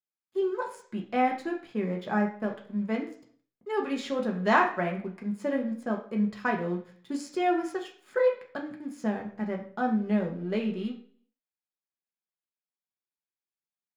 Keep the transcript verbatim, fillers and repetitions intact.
He must be heir to a peerage, I felt convinced. Nobody short of that rank would consider himself entitled to stare with such frank unconcern at an unknown lady.